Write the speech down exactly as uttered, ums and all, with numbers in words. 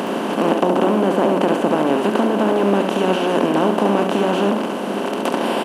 ogromne zainteresowanie wykonywaniem makijaży, nauką makijaży.